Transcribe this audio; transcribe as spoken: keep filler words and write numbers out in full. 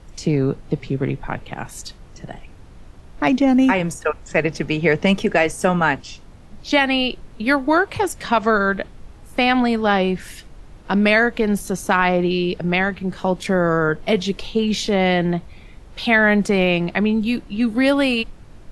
to the Puberty Podcast today. Hi, Jenny. I am so excited to be here. Thank you guys so much. Jenny, your work has covered family life, American society, American culture, education, parenting. I mean, you, you really